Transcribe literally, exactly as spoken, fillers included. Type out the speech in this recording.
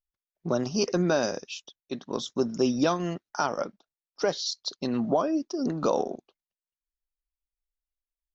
When he emerged, it was with the young Arab, dressed in white and gold.